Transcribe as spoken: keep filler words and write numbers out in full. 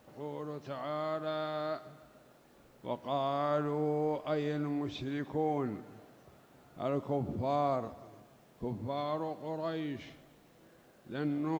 يقول تعالى: وقالوا أي المشركون الكفار كفار قريش لن